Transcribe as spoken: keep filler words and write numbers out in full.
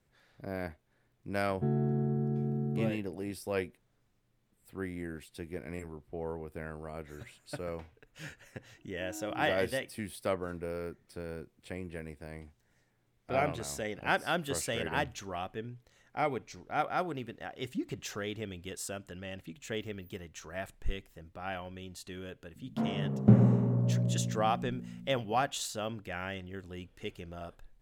Eh, no. You but, need at least like three years to get any rapport with Aaron Rodgers. So yeah, so I guy's too stubborn to to change anything. But I'm just know. saying, I'm, I'm just saying, I'd drop him. I would, I, I wouldn't even, if you could trade him and get something, man, if you could trade him and get a draft pick, then by all means do it. But if you can't, tr- just drop him and watch some guy in your league pick him up